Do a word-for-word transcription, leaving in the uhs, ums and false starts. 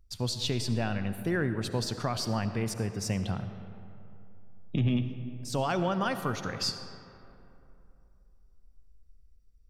supposed to chase him down, and in theory, we're supposed to cross the line basically at the same time. Mm-hmm. So I won my first race.